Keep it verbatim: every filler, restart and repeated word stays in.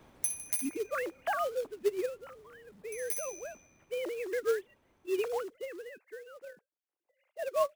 You can find thousands of videos online of bears out west standing in rivers, eating one salmon after another. And about